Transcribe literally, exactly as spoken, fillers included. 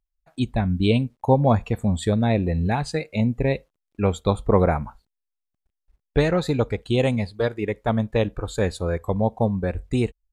y también cómo es que funciona el enlace entre los dos programas. Pero si lo que quieren es ver directamente el proceso de cómo convertir